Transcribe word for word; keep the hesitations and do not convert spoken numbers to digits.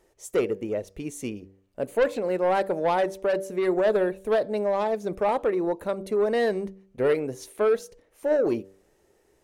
stated the S P C. Unfortunately, the lack of widespread severe weather threatening lives and property will come to an end during this first full week